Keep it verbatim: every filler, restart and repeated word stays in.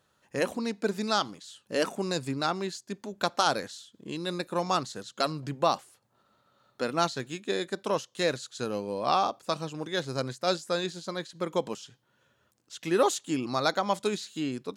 Έχουν υπερδυνάμεις. Έχουν δυνάμεις τύπου κατάρες. Είναι necromancers. Κάνουν debuff. Περνάς εκεί και, και τρως κέρς, ξέρω εγώ. Α, θα χασμουριέσαι, θα νιστάζεις, θα είσαι σαν να έχεις υπερκόπωση. Σκληρό skill, μαλάκα, με αυτό ισχύει. Το